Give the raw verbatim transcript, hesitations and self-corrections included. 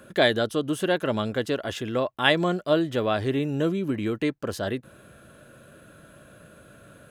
अल कायदाचो दुसऱ्या क्रमांकाचेर आशिल्लो आयमन अल जवाहिरीन नवी व्हिडिओ टेप प्रसारीत